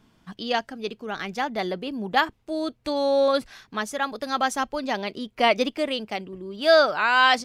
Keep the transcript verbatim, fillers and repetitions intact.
Ia akan menjadi kurang ajal dan lebih mudah putus. Masa rambut tengah basah pun jangan ikat. Jadi keringkan dulu ya. Ah,